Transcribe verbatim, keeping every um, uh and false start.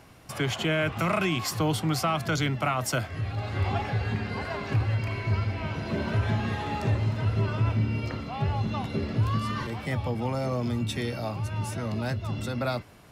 Ještě tvrdých sto osmdesát vteřin práce. Pěkně povolil Minči a zkusil hned přebrat.